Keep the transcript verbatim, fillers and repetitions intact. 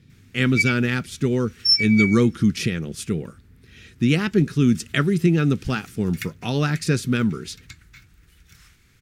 Amazon App Store, and the Roku Channel Store. The app includes everything on the platform for All Access members,